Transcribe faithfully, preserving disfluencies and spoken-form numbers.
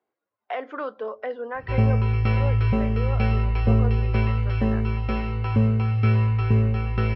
El fruto es un aquenio peludo de cinco con centímetros de largo.